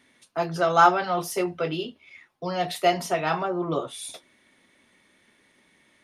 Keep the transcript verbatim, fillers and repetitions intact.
Exhalaven el seu perí una extensa gamma d'olors.